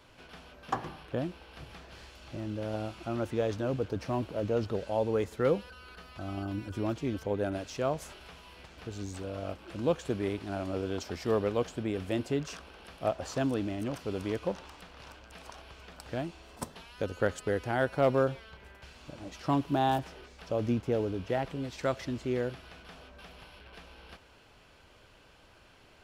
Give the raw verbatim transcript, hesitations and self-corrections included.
Okay, and uh, I don't know if you guys know, but the trunk uh, does go all the way through. Um, if you want to, you can fold down that shelf. This is, uh, it looks to be, and I don't know that it is for sure, but it looks to be a vintage uh, assembly manual for the vehicle. Okay, got the correct spare tire cover, got a nice trunk mat. It's all detailed with the jacking instructions here.